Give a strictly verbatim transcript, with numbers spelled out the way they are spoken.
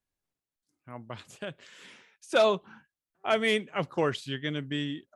How about that? So, I mean, of course, you're going to be